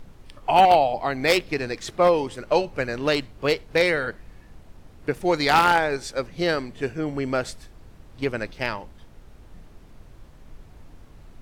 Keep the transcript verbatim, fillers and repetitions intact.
all are naked and exposed and open and laid bare before the eyes of him to whom we must give an account.